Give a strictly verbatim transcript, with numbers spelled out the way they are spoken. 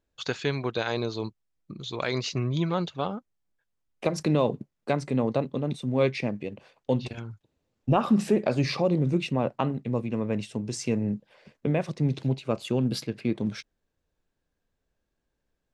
Auch der Film, wo der eine so, so eigentlich niemand war. Ganz genau, ganz genau. Dann, und dann zum World Champion. Und Ja. nach dem Film, also ich schaue den mir wirklich mal an, immer wieder mal, wenn ich so ein bisschen, wenn mir einfach die Motivation ein bisschen fehlt, um